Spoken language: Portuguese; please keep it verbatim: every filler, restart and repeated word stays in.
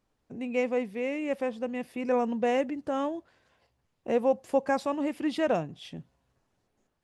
Ninguém vai ver e é festa da minha filha, ela não bebe, então eu vou focar só no refrigerante.